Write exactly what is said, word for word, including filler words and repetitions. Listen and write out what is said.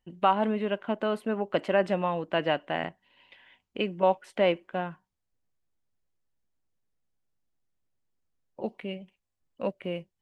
बाहर में जो रखा था उसमें वो कचरा जमा होता जाता है, एक बॉक्स टाइप का। ओके। ओके।